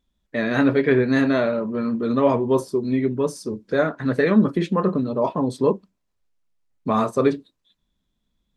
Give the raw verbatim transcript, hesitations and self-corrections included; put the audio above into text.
يعني احنا فكره ان احنا بن- بنروح ببص وبنيجي ببص وبتاع، احنا تقريبا ما فيش مره كنا روحنا مواصلات. ما حصلتش.